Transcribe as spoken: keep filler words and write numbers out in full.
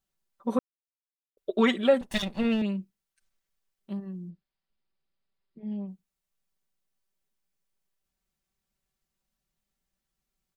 อุ๊ยเรื่องจริงอืมอืมอืม